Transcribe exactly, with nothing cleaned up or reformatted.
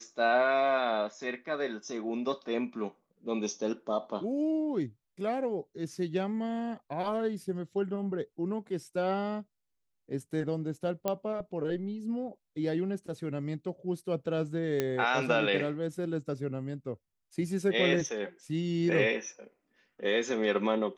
está cerca del segundo templo, donde está el Papa. Uy, claro, eh, se llama, ay, se me fue el nombre, uno que está, este, donde está el Papa por ahí mismo y hay un estacionamiento justo atrás de, o sea, Ándale, literal ves el estacionamiento. Sí, sí sé cuál es. ese, Sí, he ido. ese, ese, mi hermano.